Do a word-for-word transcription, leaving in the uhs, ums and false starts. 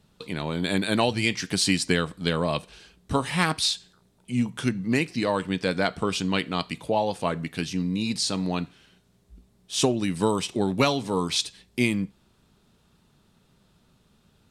you know, and, and, and all the intricacies there thereof. Perhaps you could make the argument that that person might not be qualified because you need someone solely versed or well-versed in